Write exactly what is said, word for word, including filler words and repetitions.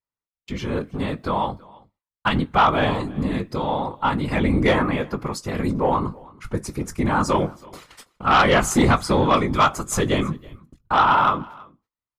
Čiže nie je to ani pavé, nie je to ani Hellingen, je to proste Ribbon, špecifický názov. A jazdci absolvovali dvadsaťsedem a